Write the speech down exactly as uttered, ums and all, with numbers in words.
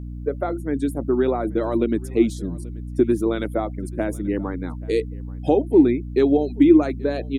the Falcons fans just have to realize there are limitations to this Atlanta Falcons passing game right now. It, hopefully, it won't be like that, you